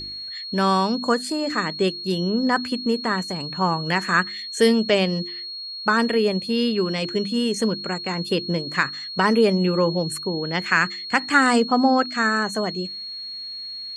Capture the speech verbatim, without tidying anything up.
น้องโคชชี่ค่ะเด็กหญิงณภิษณิตาแสงทองนะคะซึ่งเป็นบ้านเรียนที่อยู่ในพื้นที่สมุทรปราการเขตหนึ่งค่ะบ้านเรียนยูโรโฮมสคูลนะคะทักทายพ่อโมดค่ะสวัสดี